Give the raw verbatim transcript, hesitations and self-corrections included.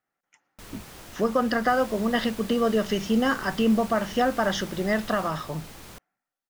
Fue contratado como un ejecutivo de oficina a tiempo parcial para su primer trabajo.